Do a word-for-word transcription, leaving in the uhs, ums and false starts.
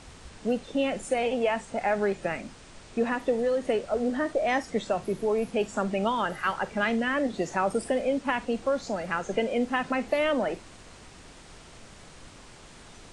We can't say yes to everything. You have to really say, oh, you have to ask yourself before you take something on, how can I manage this? How is this going to impact me personally? How is it going to impact my family?